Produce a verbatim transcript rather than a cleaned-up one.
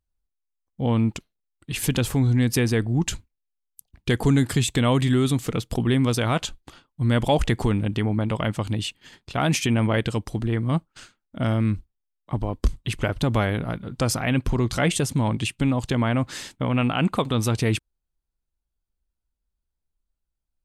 Und ich finde, das funktioniert sehr, sehr gut. Der Kunde kriegt genau die Lösung für das Problem, was er hat. Und mehr braucht der Kunde in dem Moment auch einfach nicht. Klar entstehen dann weitere Probleme. Ähm, aber ich bleibe dabei. Das eine Produkt reicht erstmal. Und ich bin auch der Meinung, wenn man dann ankommt und sagt, ja, ich